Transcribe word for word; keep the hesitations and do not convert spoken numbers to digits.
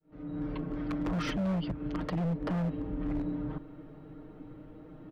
Пушной от винта.